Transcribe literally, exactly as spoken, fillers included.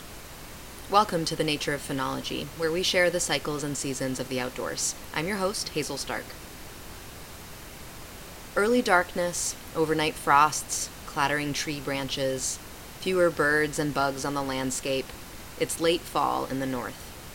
Welcome to the Nature of Phenology, where we share the cycles and seasons of the outdoors. I'm your host, Hazel Stark. Early darkness, overnight frosts, clattering tree branches, fewer birds and bugs on the landscape. It's late fall in the north.